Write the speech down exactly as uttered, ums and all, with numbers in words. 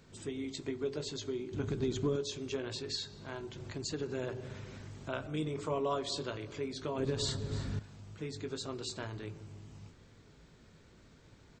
For you to be with us as we look at these words from Genesis and consider their uh, meaning for our lives today. Please guide us. Please give us understanding.